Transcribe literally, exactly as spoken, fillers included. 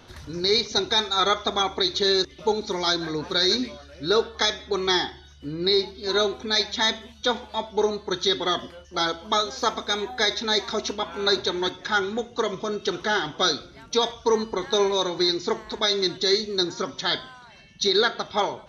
នេះសង្កាត់រដ្ឋបាលព្រៃឈើកំពុងស្រឡាយមលូព្រៃលោកកែបប៊ុនណានេះរងផ្នែកឆែបចុះអប់រំប្រជាពលរដ្ឋដែលបើកសកម្មកែច្នៃខុសច្បាប់នៅចំណុចខាងមុខក្រុមហ៊ុនចំការអំពៅជាប់ព្រំប្រទល់រវាងស្រុកត្បែងមានជ័យនិងស្រុកឆែបជាលទ្ធផល